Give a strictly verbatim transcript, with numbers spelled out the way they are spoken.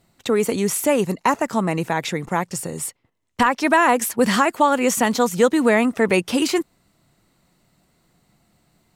Factories that use safe and ethical manufacturing practices. Pack your bags with high-quality essentials you'll be wearing for vacation.